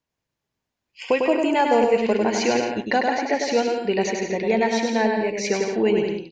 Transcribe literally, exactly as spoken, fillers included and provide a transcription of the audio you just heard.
Fue coordinador de formación y capacitación de la Secretaría Nacional de Acción Juvenil.